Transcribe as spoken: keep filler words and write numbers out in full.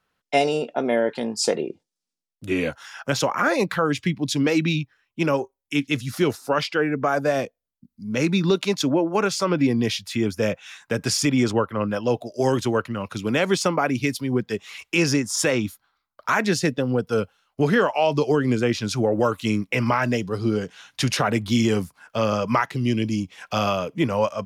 any American city. Yeah. And so I encourage people to maybe, you know, if, if you feel frustrated by that, maybe look into what what are some of the initiatives that that the city is working on, that local orgs are working on. Because whenever somebody hits me with the, is it safe? I just hit them with the, well, here are all the organizations who are working in my neighborhood to try to give uh, my community, uh, you know, a,